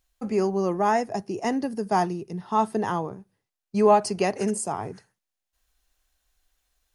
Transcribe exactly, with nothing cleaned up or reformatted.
The automobile will arrive at the end of the valley in half an hour. You are to get inside.